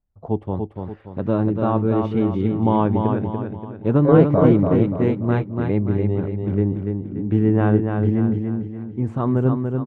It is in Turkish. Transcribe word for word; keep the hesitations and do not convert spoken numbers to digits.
Koton. Koton. Ya da hani daha böyle şey değil, mavi değil mi? Ya da Nike diyeyim de, Nike diyeyim, bilin, bilin, bilinen, bilin, insanların